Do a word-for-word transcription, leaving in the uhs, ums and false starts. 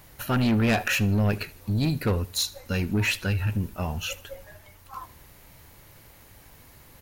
A funny reaction like, "Ye gods, they wish they hadn't asked."